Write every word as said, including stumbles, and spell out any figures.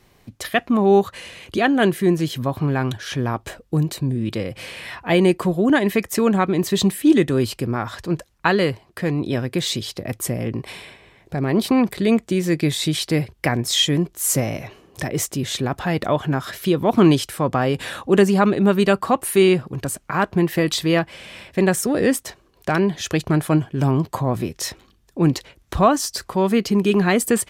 Die Treppen hoch, die anderen fühlen sich wochenlang schlapp und müde. Eine Corona-Infektion haben inzwischen viele durchgemacht und alle können ihre Geschichte erzählen. Bei manchen klingt diese Geschichte ganz schön zäh. Da ist die Schlappheit auch nach vier Wochen nicht vorbei. Oder sie haben immer wieder Kopfweh und das Atmen fällt schwer. Wenn das so ist, dann spricht man von Long-Covid. Und Post-Covid hingegen heißt es,